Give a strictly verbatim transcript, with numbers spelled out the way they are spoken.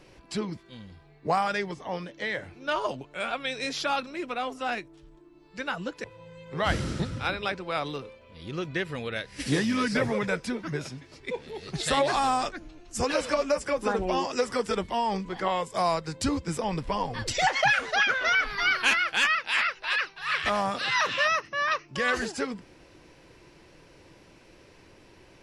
tooth mm. while they was on the air. No, I mean, it shocked me, but I was like, then I looked at it. Right. I didn't like the way I looked. Yeah, you look different with that. Yeah, you look different with that tooth missing. So, uh, so let's go. Let's go to the phone. Let's go to the phone because uh, the tooth is on the phone. uh, Gary's tooth.